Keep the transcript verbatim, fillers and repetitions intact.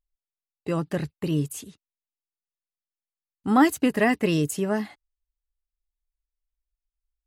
Петр Третий. Мать Петра Третьего